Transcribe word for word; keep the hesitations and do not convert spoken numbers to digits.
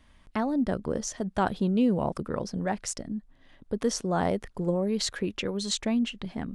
Alan Douglas had thought he knew all the girls in Rexton, but this lithe, glorious creature was a stranger to him.